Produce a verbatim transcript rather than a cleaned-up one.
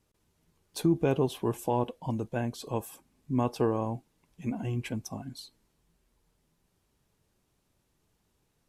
Two battles were fought on the banks of Mataral in ancient times.